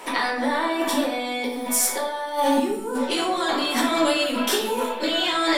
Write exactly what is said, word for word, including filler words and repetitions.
I like it. It's like you, you want me hungry, you keep me on